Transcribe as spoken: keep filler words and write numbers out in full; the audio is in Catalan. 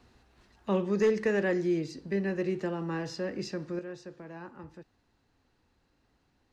El budell quedarà llis, ben adherit a la massa i se'n podrà separar amb facilitat.